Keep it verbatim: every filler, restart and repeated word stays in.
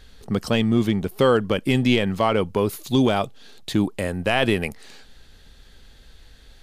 McLean moving to third, but India and Votto both flew out to end that inning.